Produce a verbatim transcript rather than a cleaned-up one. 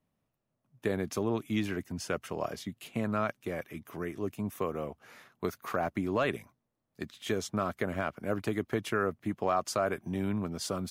then it's a little easier to conceptualize. You cannot get a great-looking photo with crappy lighting. It's just not going to happen. Ever take a picture of people outside at noon when the sun's